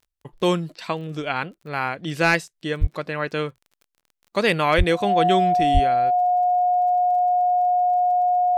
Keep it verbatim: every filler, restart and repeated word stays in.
độc tôn trong dự án là design kiêm content writer. Có thể nói nếu không có Nhung thì uh,